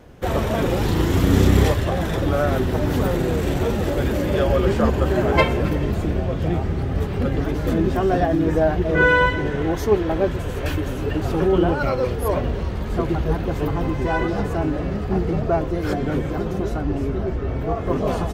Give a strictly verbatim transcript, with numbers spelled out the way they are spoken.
التونسية ولا الشعب إن شاء الله يعني إذا الوصول لغزة بسهولة سوف نتحدث عن هذه الجارية عشان الإجبار ديالها فرصة من الدكتور